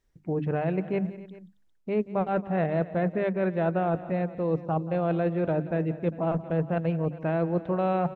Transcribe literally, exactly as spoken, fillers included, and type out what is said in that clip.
पूछ रहा है। लेकिन एक बात है, पैसे अगर ज्यादा आते हैं तो सामने वाला जो रहता है जिसके पास पैसा नहीं होता है वो थोड़ा